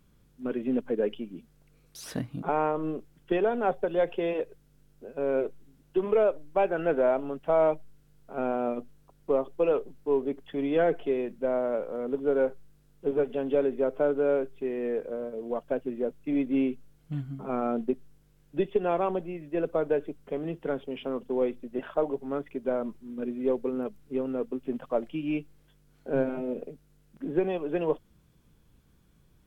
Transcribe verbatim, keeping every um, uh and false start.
मरीजी पैदा कीगी। सही فعلا استرالیا کې دومره بد نه ده، منتها په خپل په وکټوريا کې د لږ زره جنجال زیاتره ده چې واقعیت زیات شوي دي. د د چې نارامه دي د لپاره د کمیونټي ترانسمیشن ورته وایي چې د خلکو په منځ کې د مریض یو بل نه یو نه بل ته انتقال کیږي. ځینې ځینې وخت